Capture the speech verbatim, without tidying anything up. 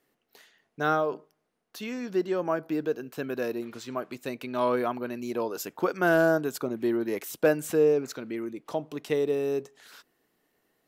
Now, to you, video might be a bit intimidating because you might be thinking, oh, I'm going to need all this equipment, it's going to be really expensive, it's going to be really complicated.